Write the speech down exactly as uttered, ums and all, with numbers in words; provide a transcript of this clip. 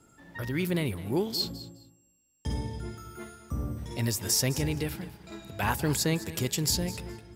Are there even any rules? And is the sink any different? The bathroom sink, the kitchen sink?